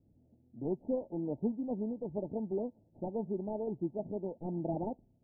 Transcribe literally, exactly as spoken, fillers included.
De hecho, en los últimos minutos, por ejemplo, se ha confirmado el fichaje de Amrabat